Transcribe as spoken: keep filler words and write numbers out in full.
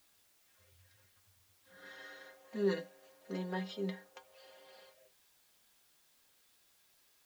Mm, me imagino.